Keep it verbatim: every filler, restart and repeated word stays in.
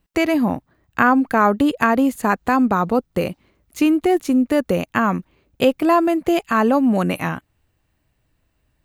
ᱮᱱᱛᱮ ᱨᱮᱦᱚᱸ, ᱟᱢ ᱠᱟᱹᱣᱰᱤ ᱟᱹᱨᱤ ᱥᱟᱛᱟᱢ ᱵᱟᱵᱚᱫᱛᱮ ᱪᱤᱱᱛᱟᱹ ᱪᱤᱱᱛᱟᱹᱛᱮ ᱟᱢ ᱮᱠᱞᱟ ᱢᱮᱱᱛᱮ ᱟᱞᱚᱢ ᱢᱚᱱᱮᱜᱼᱟ ᱾